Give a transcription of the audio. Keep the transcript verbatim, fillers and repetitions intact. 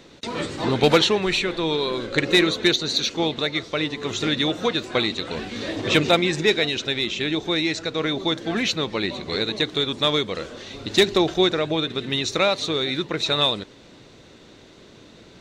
Ну, по большому счету, критерий успешности школ таких политиков, что люди уходят в политику. Причем там есть две, конечно, вещи. Люди уходят, есть, которые уходят в публичную политику, это те, кто идут на выборы. И те, кто уходит работать в администрацию, идут профессионалами.